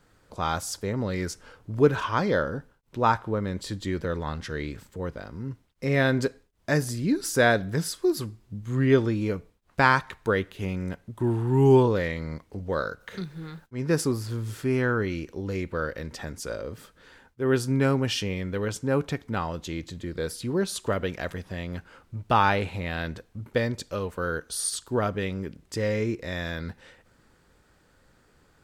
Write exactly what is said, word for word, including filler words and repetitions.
class families would hire Black women to do their laundry for them. And as you said, this was really back-breaking, grueling work. Mm-hmm. I mean, this was very labor-intensive. There was no machine. There was no technology to do this. You were scrubbing everything by hand, bent over, scrubbing day in